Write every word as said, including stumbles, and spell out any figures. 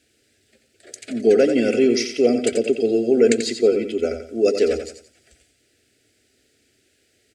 Goraino herri hustuan topatuko dugu lehenbiziko egitura, uhate bat.